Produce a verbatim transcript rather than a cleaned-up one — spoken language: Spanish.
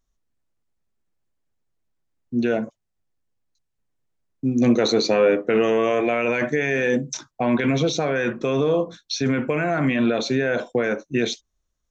Ya. Nunca se sabe, pero la verdad que, aunque no se sabe todo, si me ponen a mí en la silla de juez y